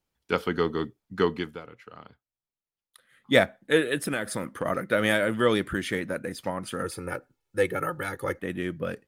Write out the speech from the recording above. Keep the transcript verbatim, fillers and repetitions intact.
definitely go go go give that a try. Yeah, it, it's an excellent product. I mean, I, I really appreciate that they sponsor us and that they got our back like they do. But